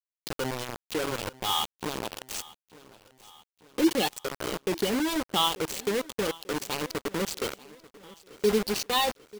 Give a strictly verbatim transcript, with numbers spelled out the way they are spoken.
general thought. Interestingly, the general thought is still cloaked in scientific mystery. It is described